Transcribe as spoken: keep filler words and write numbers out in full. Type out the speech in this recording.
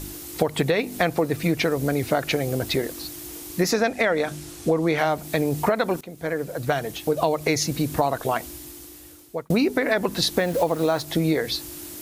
for today and for the future of manufacturing materials. This is an area where we have an incredible competitive advantage with our A C P product line. What we've been able to spend over the last two years